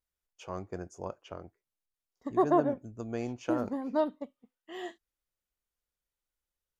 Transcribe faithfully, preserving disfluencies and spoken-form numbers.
chunk and its let chunk. Even the, the main chunk.